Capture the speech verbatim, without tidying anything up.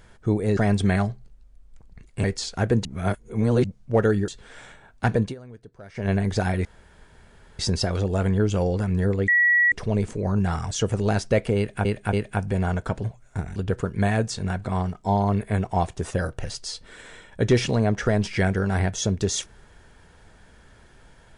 who is trans male. It's, I've been, uh, Willie, what are yours? I've been dealing with depression and anxiety since I was eleven years old. I'm nearly twenty-four now. So for the last decade, I, I, I've been on a couple uh, of different meds, and I've gone on and off to therapists. Additionally, I'm transgender, and I have some dys-